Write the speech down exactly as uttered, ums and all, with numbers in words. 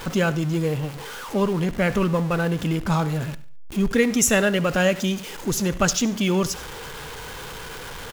ہتھیار دے دیے گئے ہیں اور انہیں پیٹرول بم بنانے کے لیے کہا گیا ہے۔ یوکرین کی سینا نے بتایا کہ اس نے پشچم کی اور